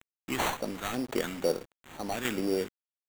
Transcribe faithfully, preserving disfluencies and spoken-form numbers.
इस रमज़ान के अंदर हमारे लिए